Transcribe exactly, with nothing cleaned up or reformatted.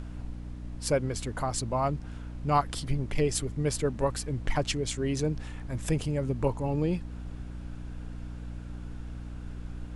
said Mister Casaubon, not keeping pace with Mister Brooke's impetuous reason and thinking of the book only.